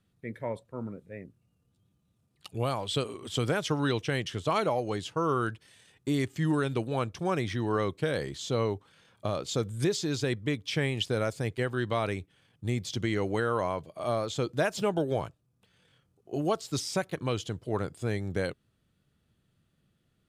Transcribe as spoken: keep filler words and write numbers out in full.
can cause permanent damage. Wow. So, so that's a real change, because I'd always heard if you were in the one twenties, you were okay. So, uh, so this is a big change that I think everybody needs to be aware of. Uh, so that's number one. What's the second most important thing that